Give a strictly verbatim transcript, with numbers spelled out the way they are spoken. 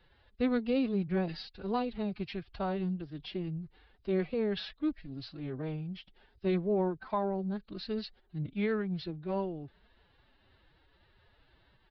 They were gaily dressed, a light handkerchief tied under the chin, their hair scrupulously arranged. They wore coral necklaces and earrings of gold.